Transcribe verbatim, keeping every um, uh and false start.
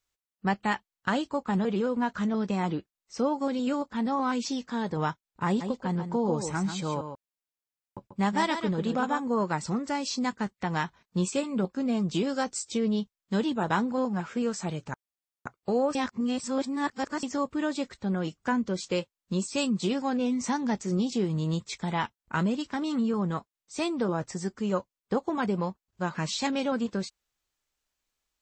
また、アイコカの利用が可能である、相互利用可能 アイシー カードは、アイコカの項を参照。長らく乗り場番号が存在しなかったが、にせんろくねんじゅうがつ中に乗り場番号が付与された。大役下装納改造プロジェクトの一環として、にせんじゅうごねんさんがつにじゅうににちからアメリカ民用の線路は続くよ、どこまでもが発車メロディとして、